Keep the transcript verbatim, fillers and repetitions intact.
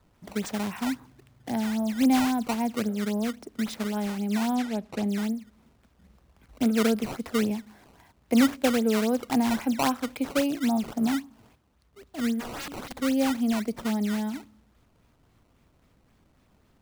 بصراحة. وهنا بعد الورود ما شاء الله يعني مرة تجنن الورود الشتوية. بالنسبة للورود أنا أحب أخذ كل شيء موسمه. الشتوية هنا بيتونيا